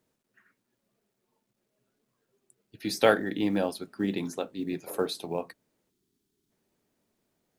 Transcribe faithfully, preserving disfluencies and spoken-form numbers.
If you start your emails with greetings, let me be the first to welcome.